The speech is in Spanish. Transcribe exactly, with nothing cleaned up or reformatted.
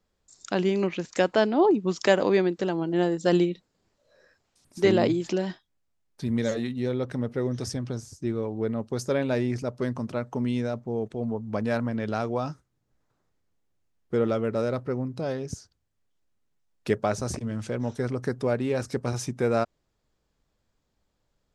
alguien nos rescata, ¿no? Y buscar obviamente la manera de salir de la Sí, isla. sí, mira, yo, yo lo que me pregunto siempre es, digo, bueno, puedo estar en la isla, puedo encontrar comida, puedo, puedo bañarme en el agua, pero la verdadera pregunta es, ¿qué pasa si me enfermo? ¿Qué es lo que tú harías? ¿Qué pasa si te da